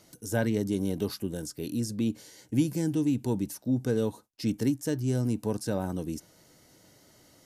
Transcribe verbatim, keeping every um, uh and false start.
zariadenie do študentskej izby, víkendový pobyt v kúpeľoch či tridsaťdielny porcelánový